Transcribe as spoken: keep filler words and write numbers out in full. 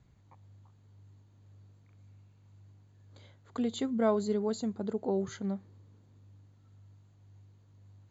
включи в браузере восемь подруг оушена